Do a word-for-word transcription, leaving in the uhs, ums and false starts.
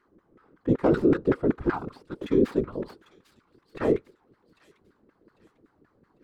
because of the different paths the two signals take.